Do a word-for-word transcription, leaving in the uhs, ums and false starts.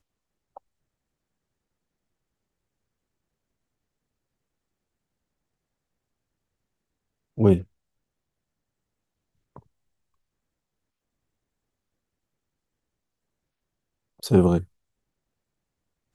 Oui, c'est vrai.